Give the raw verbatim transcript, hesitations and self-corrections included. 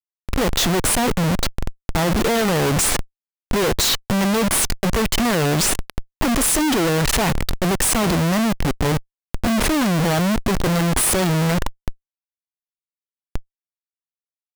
which of excitement, all the airwaves, which, in the midst of their terrors, had the singular effect of exciting many people and filling them with an insane